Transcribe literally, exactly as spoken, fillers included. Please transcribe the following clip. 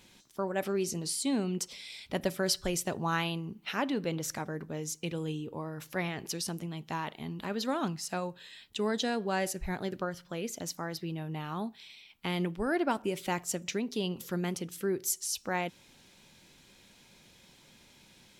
for whatever reason, assumed that the first place that wine had to have been discovered was Italy or France or something like that. And I was wrong. So Georgia was apparently the birthplace, as far as we know now. And word about the effects of drinking fermented fruits spread.